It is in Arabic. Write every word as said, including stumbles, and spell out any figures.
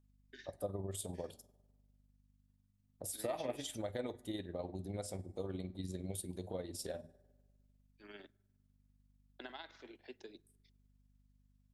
اختار روبرتسون برضه. بس بصراحة ماشي ما فيش قشطة. في مكانه كتير موجودين مثلا في الدوري الإنجليزي الموسم ده كويس يعني. تمام. انا معاك في الحتة دي.